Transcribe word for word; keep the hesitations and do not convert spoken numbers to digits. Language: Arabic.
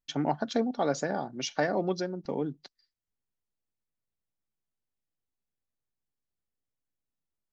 عشان ما حدش هيموت على ساعة، مش حياة أو موت زي ما أنت قلت.